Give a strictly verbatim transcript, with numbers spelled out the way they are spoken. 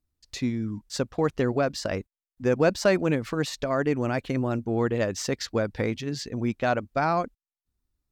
to support their website. The website, when it first started, when I came on board, it had six web pages, and we got about